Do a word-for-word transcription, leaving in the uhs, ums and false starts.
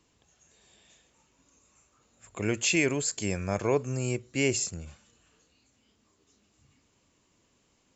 включи русские народные песни